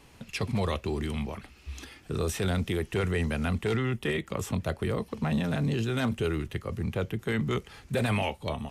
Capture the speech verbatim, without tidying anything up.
csak moratórium van. Ez azt jelenti, hogy törvényben nem törülték, azt mondták, hogy alkotmányellenes, de nem törülték a büntetőkönyvből, de nem alkalmas.